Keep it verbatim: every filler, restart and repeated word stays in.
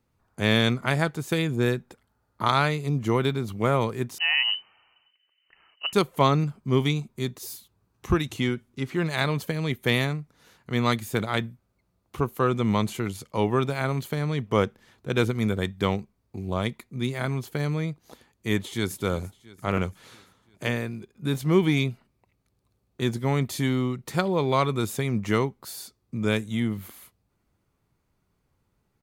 And I have to say that I enjoyed it as well. It's, it's a fun movie. It's pretty cute. If you're an Addams Family fan, I mean, like I said, I prefer the Munsters over the Addams Family, but that doesn't mean that I don't like the Addams Family. It's just, uh, I don't know. And this movie is going to tell a lot of the same jokes that you've